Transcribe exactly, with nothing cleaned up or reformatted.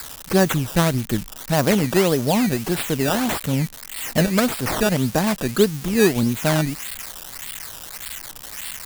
Dougie thought he could have any girl he wanted just for the ice cream, and it must have set him back a good deal when he found he